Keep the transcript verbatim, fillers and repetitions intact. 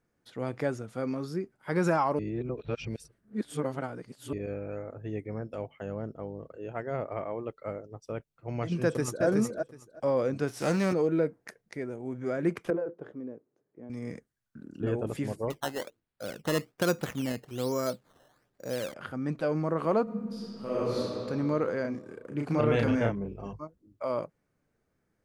وهكذا. فاهم قصدي؟ حاجه زي عروض. ايه لو مقدرش مثلا، ايه السرعه في العاده كده هي السرعة. هي جماد او حيوان او اي حاجه، اقول لك آه، انا هسألك هم انت عشرين سؤال انت تسالني. تسال. اه انت تسالني وانا اقول لك كده، وبيبقى ليك ثلاث تخمينات يعني. ليا لو ثلاث في في مرات حاجه، ثلاث ثلاث تخمينات اللي هو آه، خمنت اول مره غلط، خلاص تاني مره يعني ليك مره تمام كمان. كمل اه. اه